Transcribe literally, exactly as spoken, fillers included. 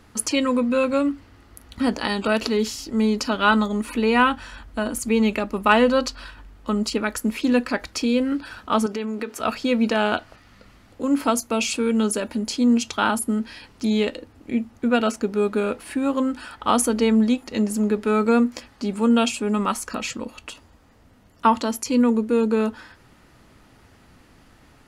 Das Teno-Gebirge hat einen deutlich mediterraneren Flair, äh, ist weniger bewaldet und hier wachsen viele Kakteen. Außerdem gibt es auch hier wieder unfassbar schöne Serpentinenstraßen, die über das Gebirge führen. Außerdem liegt in diesem Gebirge die wunderschöne Maska-Schlucht. Auch das Teno-Gebirge